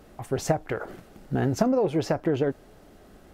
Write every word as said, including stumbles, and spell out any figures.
receptor. And some of those receptors are